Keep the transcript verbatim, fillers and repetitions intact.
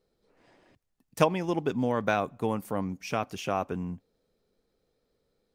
Tell me a little bit more about going from shop to shop and